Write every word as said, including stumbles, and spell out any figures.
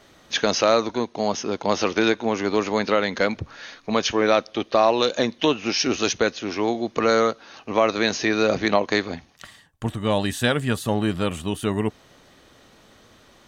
descansado, com a, com a certeza que os jogadores vão entrar em campo com uma disponibilidade total em todos os seus aspectos do jogo para levar de vencida a final que aí vem. Portugal e Sérvia são líderes do seu grupo.